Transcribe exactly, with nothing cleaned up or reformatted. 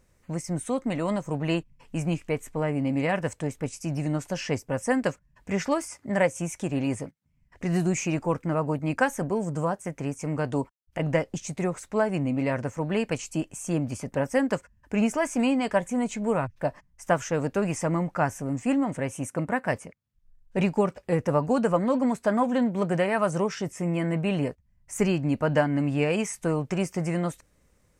восемьсот миллионов рублей. Из них пять с половиной миллиардов, то есть почти девяносто шесть процентов, пришлось на российские релизы. Предыдущий рекорд новогодней кассы был в двадцать третьем году. Тогда из четырёх с половиной миллиардов рублей почти семьдесят процентов принесла семейная картина «Чебурашка», ставшая в итоге самым кассовым фильмом в российском прокате. Рекорд этого года во многом установлен благодаря возросшей цене на билет. Средний, по данным ЕАИС, стоил триста девяносто